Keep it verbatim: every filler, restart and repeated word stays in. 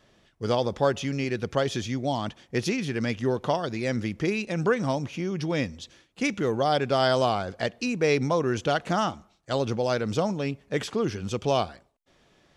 With all the parts you need at the prices you want, it's easy to make your car the M V P and bring home huge wins. Keep your ride or die alive at ebay motors dot com. Eligible items only. Exclusions apply.